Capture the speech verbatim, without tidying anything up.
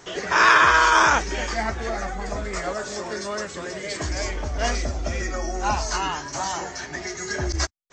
¡Ah! Deja tú la foto mía, a ver cómo tengo eso. Ah, ah, ah.